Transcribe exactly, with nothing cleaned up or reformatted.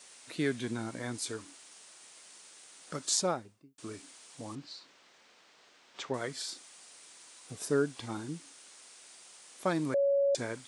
Pinocchio did not answer, but sighed deeply once, twice, a third time. Finally he said,